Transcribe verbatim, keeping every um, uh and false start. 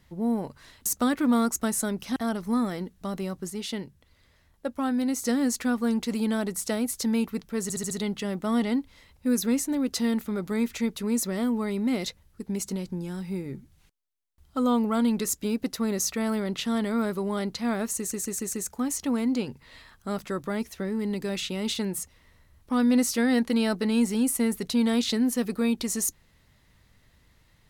war, despite remarks by some cut out of line by the opposition. The Prime Minister is travelling to the United States to meet with President Joe Biden, who has recently returned from a brief trip to Israel where he met with Mister Netanyahu. A long-running dispute between Australia and China over wine tariffs is, is, is, is close to ending after a breakthrough in negotiations. Prime Minister Anthony Albanese says the two nations have agreed to suspend